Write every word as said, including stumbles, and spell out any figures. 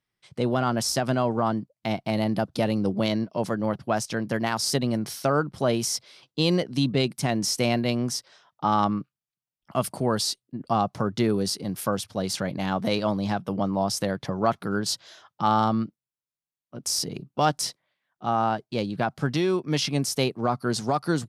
They went on a seven oh run and, and end up getting the win over Northwestern. They're now sitting in third place in the Big Ten standings. Um, of course, uh, Purdue is in first place right now. They only have the one loss there to Rutgers. Um, let's see. But, uh, yeah, you got Purdue, Michigan State, Rutgers. Rutgers